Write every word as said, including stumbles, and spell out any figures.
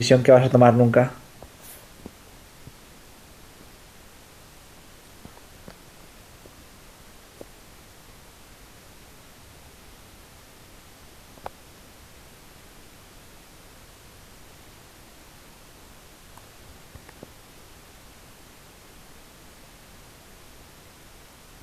decisión que vas a tomar nunca.